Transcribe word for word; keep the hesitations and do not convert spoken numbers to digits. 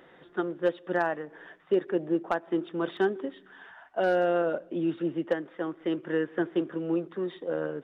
Estamos a esperar cerca de quatrocentos marchantes uh, e os visitantes são sempre, são sempre muitos, uh,